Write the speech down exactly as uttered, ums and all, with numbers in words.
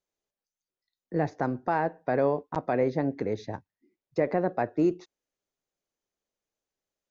L'estampat, però, apareix en créixer, ja que de petits